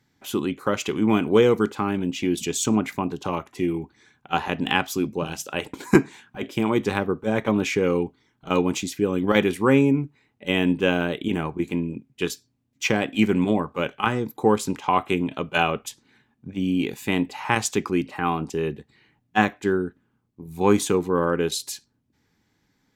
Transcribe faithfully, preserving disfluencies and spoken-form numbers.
absolutely crushed it. We went way over time, and she was just so much fun to talk to. I uh, had an absolute blast. I I can't wait to have her back on the show uh, when she's feeling right as rain, and uh, you know, we can just chat even more. But I, of course, am talking about the fantastically talented actor, voiceover artist,